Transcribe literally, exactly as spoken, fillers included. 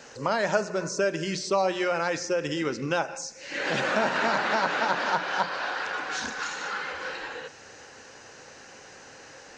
My husband said he saw you, and I said he was nuts.